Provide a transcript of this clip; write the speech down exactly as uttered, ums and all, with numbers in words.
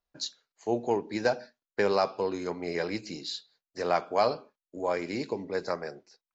fou colpida per la poliomielitis, de la qual guarí completament.